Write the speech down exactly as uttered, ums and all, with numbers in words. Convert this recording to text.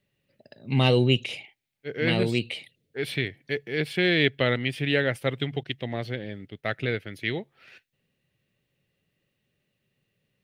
Madubic. Es, Madubic. Es, sí, ese para mí sería gastarte un poquito más en tu tackle defensivo.